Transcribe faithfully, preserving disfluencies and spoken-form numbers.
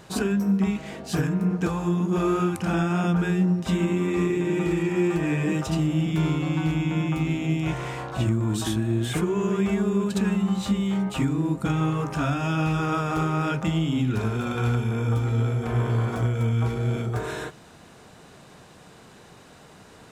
神的神都和他们接近，就是所有真心求告他的人。